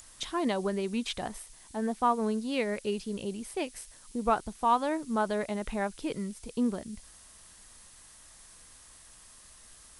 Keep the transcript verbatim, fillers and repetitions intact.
China when they reached us, and the following year, eighteen eighty-six, we brought the father, mother, and a pair of kittens to England.